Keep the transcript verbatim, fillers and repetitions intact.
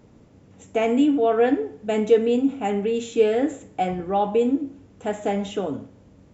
Stanley Warren Benjamin Henry Sheares and Robin Tessensohn